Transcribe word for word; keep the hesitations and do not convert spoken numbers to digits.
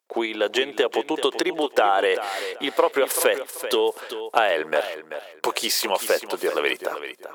cui la gente ha potuto tributare il proprio affetto a Elmer. Pochissimo affetto, a dir la verità.